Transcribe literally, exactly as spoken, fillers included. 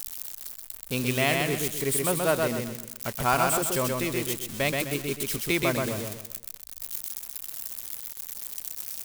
England ਵਿੱਚ Christmas ਦਾ ਦਿਨ ਅਠਾਰਾਂ ਸੌ ਚੌਂਤੀ ਵਿੱਚ ਬੈਂਕ ਦੀ ਇੱਕ ਛੁੱਟੀ ਬਣ ਗਿਆ।